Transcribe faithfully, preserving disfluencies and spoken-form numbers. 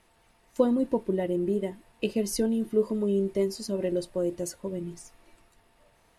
Fue muy popular en vida, ejerció un influjo muy intenso sobre los poetas jóvenes.